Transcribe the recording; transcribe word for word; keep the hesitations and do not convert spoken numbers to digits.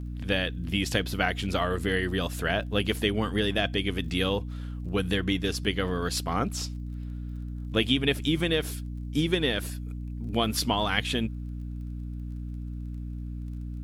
that these types of actions are a very real threat? Like, if they weren't really that big of a deal, would there be this big of a response? Like, even if, even if, even if one small action